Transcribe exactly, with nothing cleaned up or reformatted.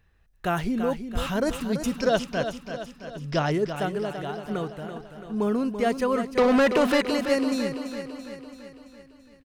काही लोक फारच विचित्र असतात. गायक चांगला गात नव्हता म्हणून त्याच्यावर टोमॅटो फेकले त्यांनी.